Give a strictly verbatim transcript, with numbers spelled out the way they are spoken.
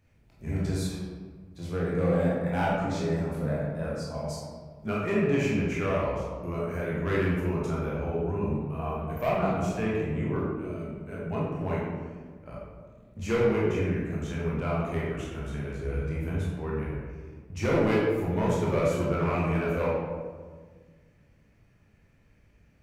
you know, just just ready to go. And, and I appreciate him for that. That was awesome. Now, in addition to Charles, who had a great influence on that whole room, um, if I'm not mistaken, you were uh, at one point, uh, Joe Witt Junior comes in when Dom Capers comes in as a defensive coordinator. Joe Witt, for most of us who've been around the N F L,